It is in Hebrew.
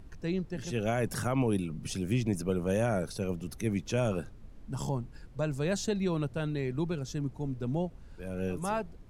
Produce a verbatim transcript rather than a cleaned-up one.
קטעים תכף... שראה את חמויל של ויז'ניץ בלוויה, עכשיו דודקביץ' שר. נכון. בלוויה של יהונתן לובר, השם מקום דמו, עמד